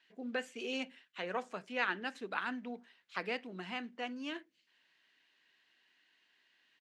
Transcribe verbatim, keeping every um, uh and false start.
يكون بس إيه، هيرفّه فيها عن نَفْسه، يبقى عنده حاجات ومهام تانية